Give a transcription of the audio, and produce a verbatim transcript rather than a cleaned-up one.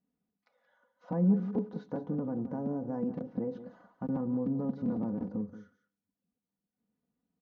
Firefox ha estat una ventada d'aire fresc en el món dels navegadors.